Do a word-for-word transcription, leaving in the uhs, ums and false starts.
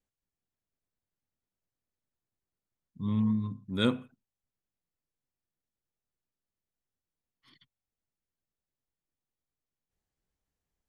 Mhm, ne?